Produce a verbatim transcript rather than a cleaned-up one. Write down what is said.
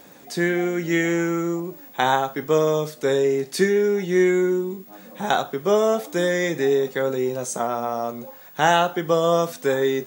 to you. Happy birthday to you. Happy birthday dear Carolina-san. Happy birthday